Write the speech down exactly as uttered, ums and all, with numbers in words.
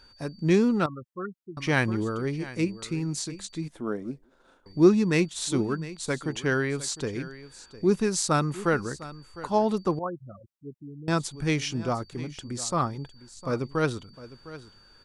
At noon on the first of January, eighteen sixty-three, William H. Seward, Secretary of State, with his son Frederick, called at the White House with the emancipation document to be signed by the President.